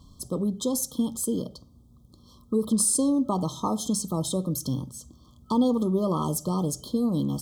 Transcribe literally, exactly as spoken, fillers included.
but we just can't see it. We are consumed by the harshness of our circumstance, unable to realize God is carrying us